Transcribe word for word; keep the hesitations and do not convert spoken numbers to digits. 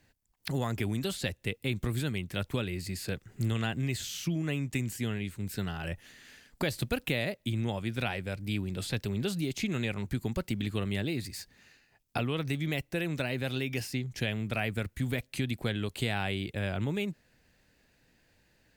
o anche Windows sette, e improvvisamente la tua Alesis non ha nessuna intenzione di funzionare. Questo perché i nuovi driver di Windows sette e Windows dieci non erano più compatibili con la mia Alesis. Allora devi mettere un driver legacy, cioè un driver più vecchio di quello che hai eh, al momento.